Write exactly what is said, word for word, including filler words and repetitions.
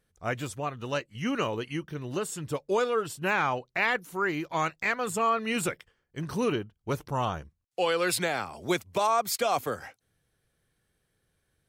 I just wanted to let you know that you can listen to Oilers Now ad-free on Amazon Music, included with Prime. Oilers Now with Bob Stauffer.